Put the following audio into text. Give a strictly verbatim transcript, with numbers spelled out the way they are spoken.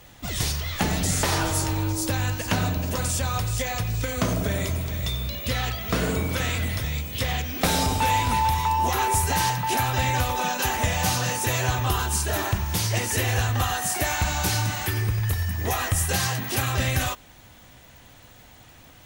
Stand up, brush off, get moving. Get moving, get moving. What's that coming over the hill? Is it a monster? Is it a monster? What's that coming over?